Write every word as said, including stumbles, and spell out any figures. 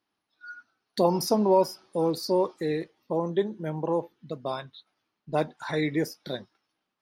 Thompson was also a founding member of the band That Hideous Strength.